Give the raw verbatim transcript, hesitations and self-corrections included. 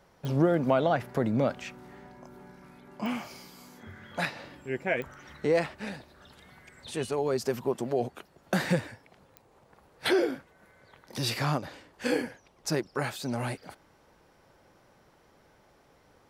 It's ruined my life, pretty much. You okay? Yeah. It's just always difficult to walk. Because you can't take breaths in the right